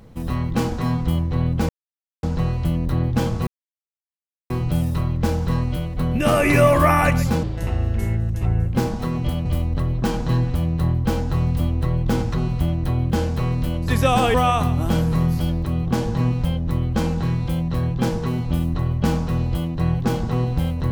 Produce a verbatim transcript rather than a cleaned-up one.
Know your rights. These are rights.